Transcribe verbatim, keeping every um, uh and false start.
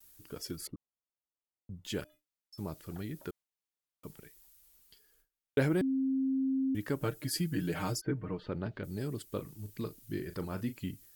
găsesc já समाप्त फरमाइए तब खबरें। रहबरे अमेरिका पर किसी भी लिहाज से भरोसा न करने और उस पर मुतलक बेएतमादी की